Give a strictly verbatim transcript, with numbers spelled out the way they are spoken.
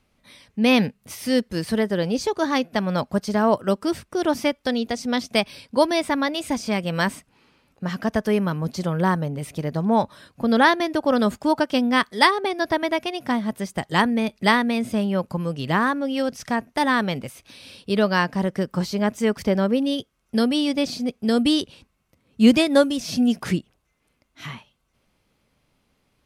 麺、スープそれぞれに食入ったもの、こちらをろく袋セットにいたしましてご名様に差し上げます。まあ、博多といえばもちろんラーメンですけれども、このラーメンどころの福岡県がラーメンのためだけに開発したラーメン、ラーメン専用小麦ラー麦を使ったラーメンです。色が明るくコシが強くて伸びに伸びゆでし伸びゆで伸びしにくい。はい。